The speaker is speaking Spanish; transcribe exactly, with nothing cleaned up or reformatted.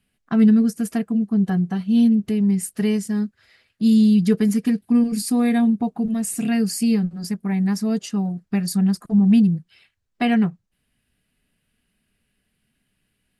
A mí no me gusta estar como con tanta gente, me estresa. Y yo pensé que el curso era un poco más reducido, no sé, por ahí unas ocho personas como mínimo, pero no.